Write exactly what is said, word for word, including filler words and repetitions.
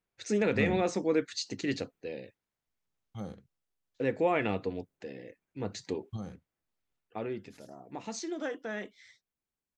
普通になんか電話がそこでプチって切れちゃって、はい。で、怖いなと思って、まあちょっとはい。歩いてたら、まあ橋の大体